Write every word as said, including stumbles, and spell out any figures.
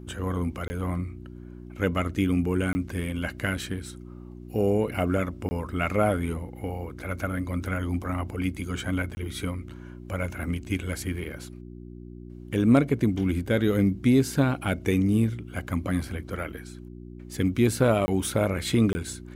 llevar de un paredón, repartir un volante en las calles o hablar por la radio o tratar de encontrar algún programa político ya en la televisión para transmitir las ideas. El marketing publicitario empieza a teñir las campañas electorales. Se empieza a usar jingles